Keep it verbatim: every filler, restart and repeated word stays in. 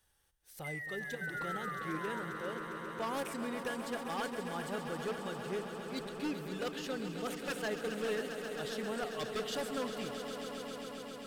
सायकलच्या दुकानात गेल्यानंतर पाच मिनिटांच्या आत माझ्या बजेटमध्ये इतकी विलक्षण मस्त सायकल मिळेल अशी मला अपेक्षाच नव्हती.